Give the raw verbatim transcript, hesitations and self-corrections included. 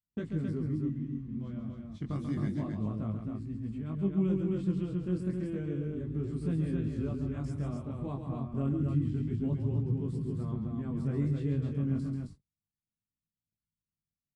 Jak ją zrobi moja szpazna, a w ogóle to myślę, że to jest takie jakby rzucenie z rady miasta ochłapa dla ludzi, żeby motło po prostu tam miał zajęcie, natomiast